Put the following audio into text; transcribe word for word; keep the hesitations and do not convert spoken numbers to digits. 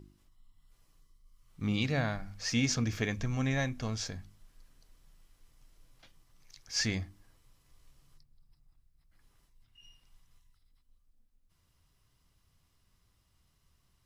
Mira, sí, son diferentes monedas entonces. Sí.